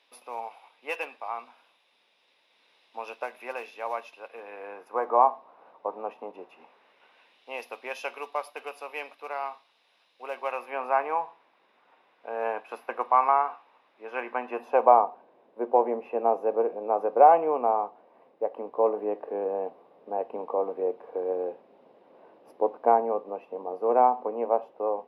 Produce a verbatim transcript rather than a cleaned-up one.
To jeden pan może tak wiele zdziałać yy, złego odnośnie dzieci. Nie jest to pierwsza grupa, z tego co wiem, która uległa rozwiązaniu yy, przez tego pana. Jeżeli będzie trzeba, wypowiem się na, zebr- na zebraniu, na jakimkolwiek, yy, na jakimkolwiek yy, spotkaniu odnośnie Mazura, ponieważ to